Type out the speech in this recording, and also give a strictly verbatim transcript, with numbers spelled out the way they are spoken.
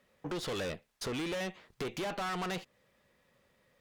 চলে চলিলে তেতিয়া তাৰ মানে